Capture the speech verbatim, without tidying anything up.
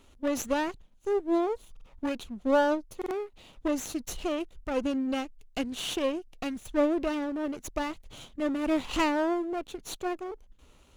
Was that the wolf which Walter was to take by the neck and shake and throw down on its back, no matter how much it struggled?